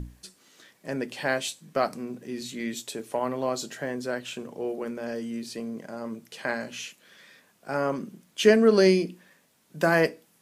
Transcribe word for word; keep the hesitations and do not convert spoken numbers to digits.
and the cash button is used to finalize a transaction or when they're using um, cash. Um, generally, they